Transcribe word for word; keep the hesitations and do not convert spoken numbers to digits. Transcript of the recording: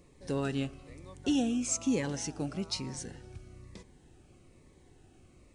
Vitória, e eis que ela se concretiza.